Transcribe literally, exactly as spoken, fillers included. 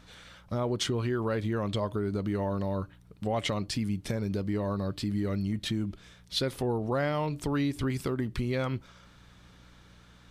uh, which you'll hear right here on Talk Radio W R N R. Watch on T V ten and W R N R T V on YouTube. Set for around three, three thirty p.m.